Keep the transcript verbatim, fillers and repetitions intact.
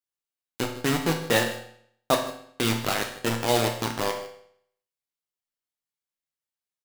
The prince's death helped save lives in almost